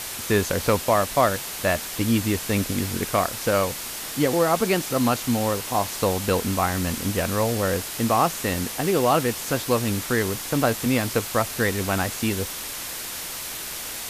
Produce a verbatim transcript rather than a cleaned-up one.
are so far apart that the easiest thing to use is a car. So yeah, we're up against a much more hostile built environment in general, whereas in Boston, I think a lot of it's such low-hanging fruit. Sometimes to me, I'm so frustrated when I see this